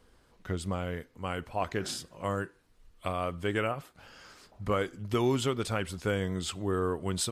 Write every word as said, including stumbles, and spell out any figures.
because my my pockets aren't uh, big enough. But those are the types of things where when